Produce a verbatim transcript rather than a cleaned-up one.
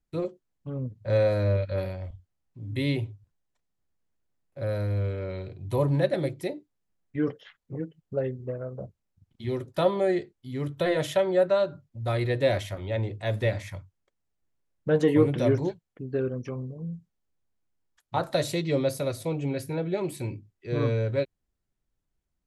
Hı. Ee, bir e, dorm ne demekti? Yurt. Yurtla ilgili herhalde. Yurtta mı? Yurtta yaşam ya da dairede yaşam. Yani evde yaşam. Bence Konu yurttur da yurt. bu. Biz de öğrenci olmalı. Hatta şey diyor mesela son cümlesinde ne biliyor musun? Hı. Ee,